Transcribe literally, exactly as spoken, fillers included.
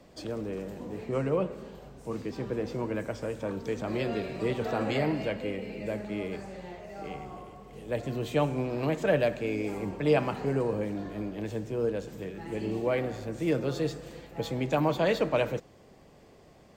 De, de geólogos, porque siempre decimos que la casa esta de ustedes también, de, de ellos también, ya que, ya que eh, la institución nuestra es la que emplea más geólogos en, en, en el sentido de las, de, del Uruguay en ese sentido. Entonces los invitamos a eso para